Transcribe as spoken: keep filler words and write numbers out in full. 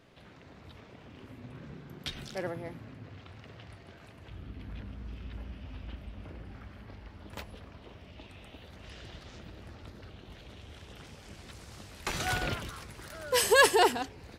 Right over here.